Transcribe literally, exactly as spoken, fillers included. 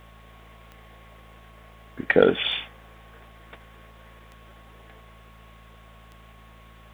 because